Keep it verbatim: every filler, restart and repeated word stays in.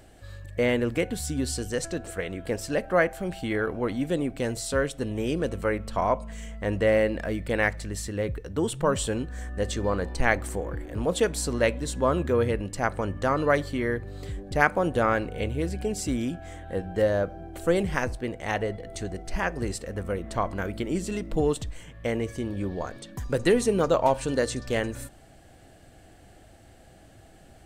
and you'll get to see your suggested friend. You can select right from here, or even you can search the name at the very top, and then uh, you can actually select those person that you want to tag for. And once you have to select this one, go ahead and tap on done right here, tap on done, and here as you can see, uh, the friend has been added to the tag list at the very top. Now you can easily post anything you want, but there is another option that you can